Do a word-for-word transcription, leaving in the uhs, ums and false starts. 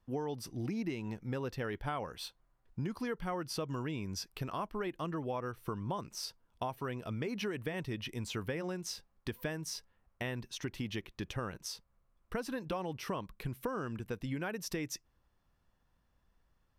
world's leading military powers. Nuclear-powered submarines can operate underwater for months, offering a major advantage in surveillance, defense, and strategic deterrence. President Donald Trump confirmed that the United States